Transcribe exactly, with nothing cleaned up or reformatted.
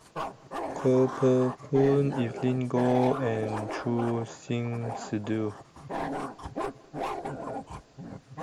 Koh Poh Koon, Evelyn Goh and Choor Singh Sidhu.